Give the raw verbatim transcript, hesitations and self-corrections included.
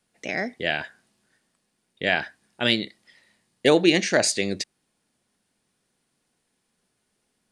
there. Yeah. Yeah. I mean, it will be interesting to